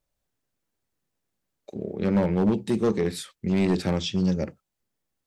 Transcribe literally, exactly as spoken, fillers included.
こう山を登っていくわけですよ。耳で楽しみながら。